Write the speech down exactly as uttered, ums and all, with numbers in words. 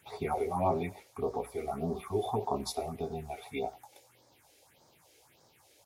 energía renovable proporcionan un flujo constante de energía.